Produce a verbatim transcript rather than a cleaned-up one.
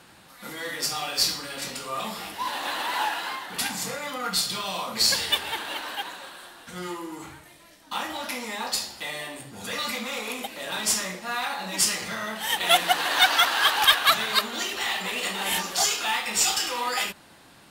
America's hottest supernatural duo. Two very large dogs who I'm looking at, and they look at me, and I say, ah, and they say, her, and they leap at me, and I leap back and shut the door, and